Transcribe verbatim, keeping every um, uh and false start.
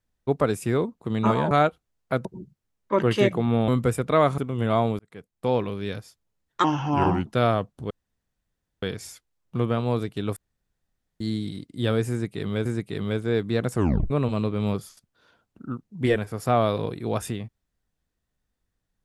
algo parecido con mi novia. Oh, Trabajar a- ¿por qué? Porque como empecé a trabajar, nos mirábamos de que todos los días. Y Ajá. ahorita, pues, pues, nos vemos de que los... Y, y a veces de que en vez de que en vez de viernes a domingo, nomás nos vemos l- viernes a sábado y- o así.